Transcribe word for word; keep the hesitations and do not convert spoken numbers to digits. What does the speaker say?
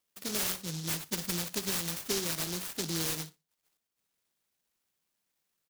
que lo hacen las personas que se van a estudiar al exterior